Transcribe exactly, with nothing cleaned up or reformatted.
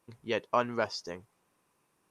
yet unresting.